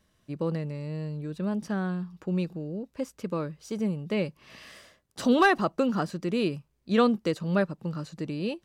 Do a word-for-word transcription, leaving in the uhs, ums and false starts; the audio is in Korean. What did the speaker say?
이번에는 요즘 한창 봄이고 페스티벌 시즌인데 정말 바쁜 가수들이 이런 때 정말 바쁜 가수들이